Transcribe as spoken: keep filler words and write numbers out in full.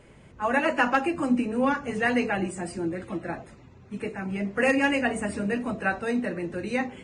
Ahora la etapa que continúa es la legalización del contrato y que también previa legalización del contrato de interventoría